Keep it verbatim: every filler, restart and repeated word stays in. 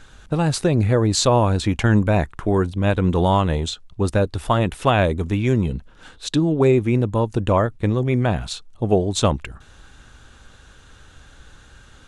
The last thing Harry saw as he turned back towards Madame Delaunay's was that defiant flag of the Union, still waving above the dark and looming mass of old Sumter.